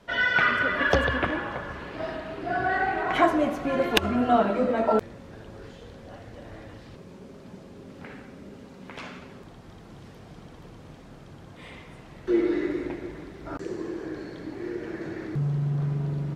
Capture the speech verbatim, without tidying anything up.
Trust me, it's beautiful. You know, you'll be like, oh.